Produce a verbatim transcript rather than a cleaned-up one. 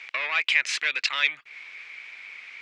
Oh, I can't spare the time.